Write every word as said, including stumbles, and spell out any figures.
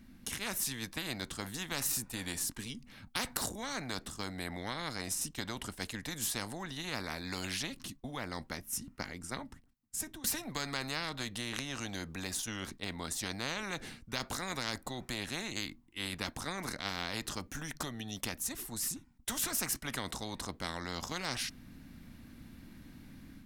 créativité et notre vivacité d'esprit accroît notre mémoire ainsi que d'autres facultés du cerveau liées à la logique ou à l'empathie, par exemple. C'est aussi une bonne manière de guérir une blessure émotionnelle, d'apprendre à coopérer et, et d'apprendre à être plus communicatif aussi. Tout ça s'explique entre autres par le relâchement